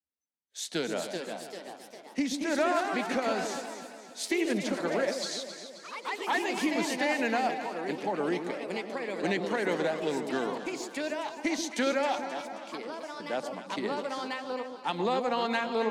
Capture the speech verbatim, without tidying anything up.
stood up. He stood up because Stephen took a risk. I think he was standing up in Puerto Rico when they prayed over that little girl. He stood up. He stood up. That's my kid. I'm loving on that little. I'm loving on that little.